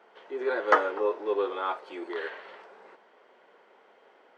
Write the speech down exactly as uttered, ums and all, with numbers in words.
He's going to have a little, little bit of an off cue here.